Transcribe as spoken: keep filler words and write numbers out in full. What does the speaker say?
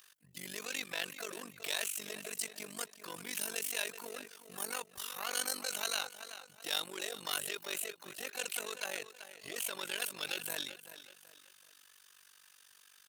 Delivery man कडून gas सिलेंडरची किंमत कमी झाल्याचे ऐकून मला फार आनंद झाला. त्यामुळे माझे पैसे कुठे खर्च होत आहेत हे समजण्यास मदत झाली.